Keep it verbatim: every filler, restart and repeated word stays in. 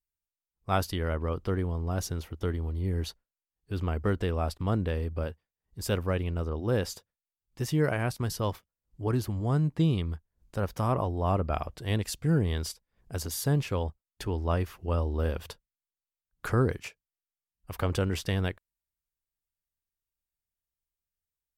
Last year, I wrote thirty-one lessons for thirty-one years. It was my birthday last Monday, but instead of writing another list, this year I asked myself, what is one theme that I've thought a lot about and experienced as essential to a life well lived? Courage. I've come to understand that